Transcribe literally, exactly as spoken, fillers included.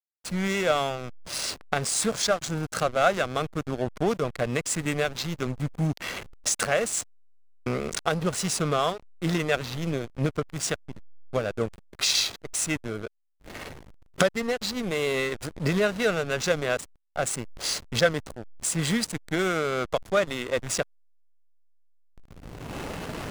tu es en, en surcharge de travail, en manque de repos, donc en excès d'énergie, donc du coup, stress, endurcissement, et l'énergie ne, ne peut plus circuler. Voilà, donc excès de... Pas d'énergie, mais l'énergie, on n'en a jamais assez, jamais trop. C'est juste que parfois, elle, est, elle circule.